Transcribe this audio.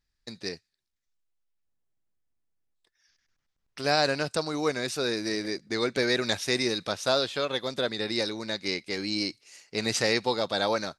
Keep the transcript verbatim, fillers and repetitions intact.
Claro, no está muy bueno eso de, de- de- de golpe ver una serie del pasado. Yo recontra miraría alguna que, que vi en esa época para, bueno,